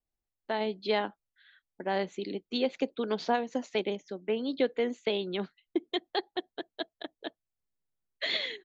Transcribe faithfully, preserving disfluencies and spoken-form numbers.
a ella para decirle, tía, es que tú no sabes hacer eso, ven y yo te enseño.